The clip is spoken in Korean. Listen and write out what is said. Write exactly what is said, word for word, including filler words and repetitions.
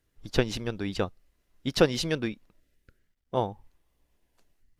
이천이십 년도 이전. 이천이십 년도 이... 어